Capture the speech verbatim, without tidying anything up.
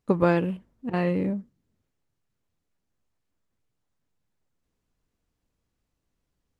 كبر. ايوه.